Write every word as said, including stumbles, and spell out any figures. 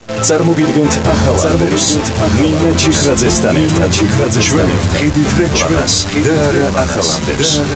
წარმოგიდგენთ ახალ მინაჩი ხაძესთან ერთად შვენებთ ხედით და ყვანას და არა ახალ